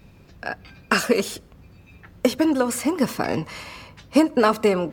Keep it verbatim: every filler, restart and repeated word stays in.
Ach, ich... Ich bin bloß hingefallen. Hinten auf dem